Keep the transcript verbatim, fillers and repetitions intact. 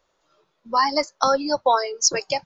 While his earlier poems were kept